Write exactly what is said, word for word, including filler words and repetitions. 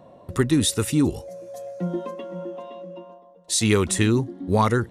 produce the fuel. C O two, water,